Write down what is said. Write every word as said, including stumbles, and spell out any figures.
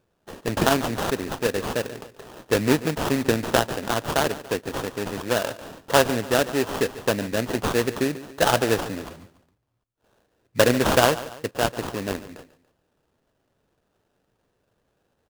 In towns and cities, where they settled, their movements soon gained traction outside of sacred cities as well, causing a gradual shift from indentured servitude to abolitionism. But in the South, the practice remained.